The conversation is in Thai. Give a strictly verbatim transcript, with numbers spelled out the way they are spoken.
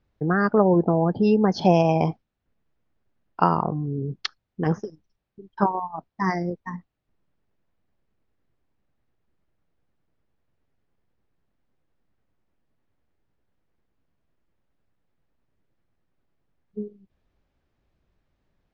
มากเลยเนาะที่มาแชร์เอ่อหนังสือที่ชอบใช่ใช่อืม